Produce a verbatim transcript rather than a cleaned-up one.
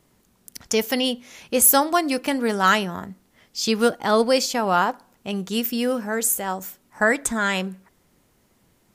Tiffany is someone you can rely on. She will always show up and give you herself, her time,